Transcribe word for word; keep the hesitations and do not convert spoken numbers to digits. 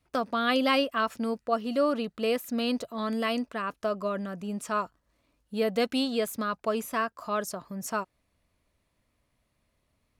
तपाईँलाई आफ्नो पहिलो रिप्लेसमेन्ट अनलाइन प्राप्त गर्न दिन्छ, यद्यपि यसमा पैसा खर्च हुन्छ।